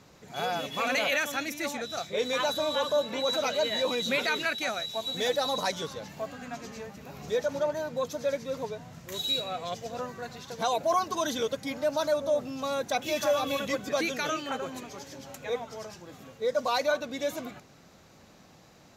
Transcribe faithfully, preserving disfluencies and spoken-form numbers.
মানে এরা স্বামী স্ত্রী ছিল তো? এই মেয়েটার সঙ্গে গত দু বছর আগে বিয়ে হয়েছিল। মেয়েটা আপনার কে হয়? মেয়েটা আমার ভাইজি হচ্ছে। কতদিন আগে বিয়ে হয়েছিল? বিয়েটা মোটামুটি বছর দেড়েক দুই হবে। ও কি অপহরণ করার চেষ্টা? হ্যাঁ, অপহরণ তো করেছিল, তো কিডন্যাপ মানে ও তো চাপিয়েছে। আমি গিফট দিবার জন্য। কি কারণ মনে করছেন? কেন অপহরণ করেছিল? এটা বাইরে হয়তো বিদেশে